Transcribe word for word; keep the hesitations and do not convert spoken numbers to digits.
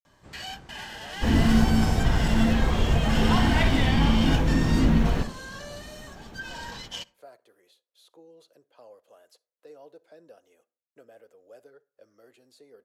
Factories, schools, and power plants, they all depend on you. No matter the weather, emergency, or